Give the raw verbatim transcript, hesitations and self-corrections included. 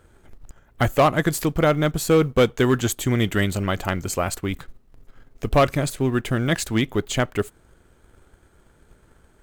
I thought I could still put out an episode, but there were just too many drains on my time this last week. The podcast will return next week with chapter